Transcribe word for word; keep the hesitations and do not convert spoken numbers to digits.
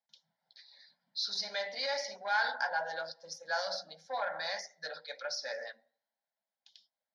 Su simetría es igual a la de los teselados uniformes de los que proceden.